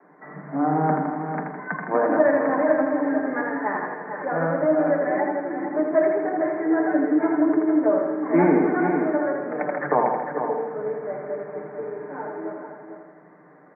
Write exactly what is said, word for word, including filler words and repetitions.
Ah, bueno. Pero los saberos no son Semana Santa. Pues parece que están pareciendo argentinos muy lindos. Sí, sí. Todo, todo.